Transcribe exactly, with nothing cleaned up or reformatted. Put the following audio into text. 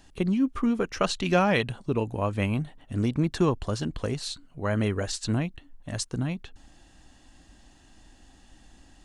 Can you prove a trusty guide, little Gauvain, and lead me to a pleasant place where I may rest tonight? Asked the knight.